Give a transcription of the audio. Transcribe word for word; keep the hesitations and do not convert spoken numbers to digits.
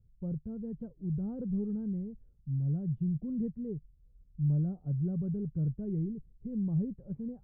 परताव्याच्या उदार धोरणाने मला जिंकून घेतले. मला अदलाबदल करता येईल हे माहीत असणे